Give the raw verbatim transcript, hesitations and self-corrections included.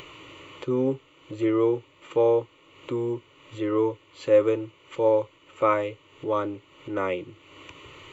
two zero four two zero seven four five one nine